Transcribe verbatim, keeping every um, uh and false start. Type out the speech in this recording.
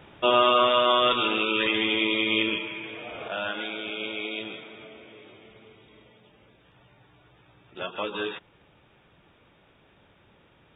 الضالين آمين. لقد